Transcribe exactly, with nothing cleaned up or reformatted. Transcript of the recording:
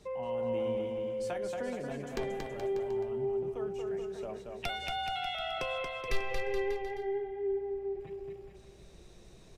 on the second string and then twelfth fret on the third string. So, so.